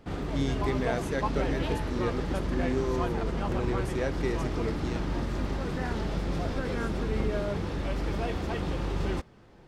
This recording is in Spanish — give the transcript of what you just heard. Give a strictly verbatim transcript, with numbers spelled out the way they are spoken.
y que me hace actualmente estudiar lo que estudio en la universidad, que es psicología.